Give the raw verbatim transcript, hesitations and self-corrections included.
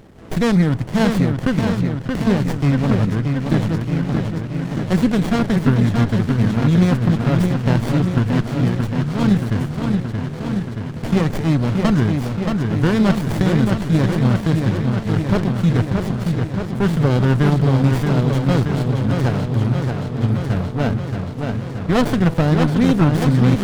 Today I'm here with the Casio Trivia A one hundred. As you've been tapping for any topic of camera, you may have come across the Casio Trivia T X one fifty. T X A one hundred, very much the same as the T X one fifty, with a couple key differences. First of all, they're available in these styles colors, metallic, red. You're also going to find a waiver simulation